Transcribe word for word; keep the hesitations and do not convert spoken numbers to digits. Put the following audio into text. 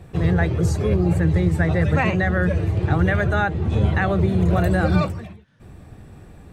And like with schools and things like that, but right. you never, I never thought I would be one of them.